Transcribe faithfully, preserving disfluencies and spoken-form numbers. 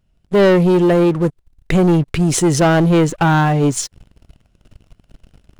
There he laid with penny pieces on his eyes.